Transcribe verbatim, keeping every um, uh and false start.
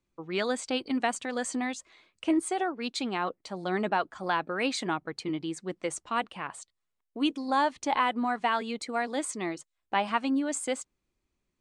Real estate investor listeners, consider reaching out to learn about collaboration opportunities with this podcast. We'd love to add more value to our listeners by having you assist